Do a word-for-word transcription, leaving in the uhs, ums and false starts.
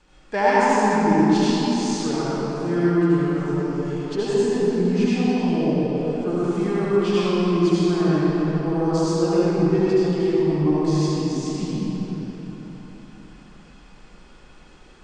Fasten the cheese strap very carefully, just in the usual hole, for fear of choking his friend or else letting the bit get amongst his teeth.